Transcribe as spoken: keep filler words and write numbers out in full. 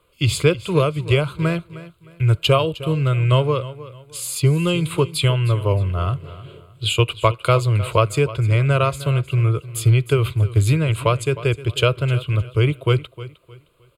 И след това видяхме началото на нова силна инфлационна вълна, защото пак казвам, инфлацията не е нарастването на цените в магазина, инфлацията е печатането на пари, което